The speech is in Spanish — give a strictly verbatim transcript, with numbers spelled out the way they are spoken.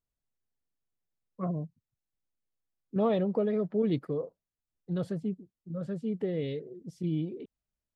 Ajá. No, era un colegio público. No sé si, no sé si te, si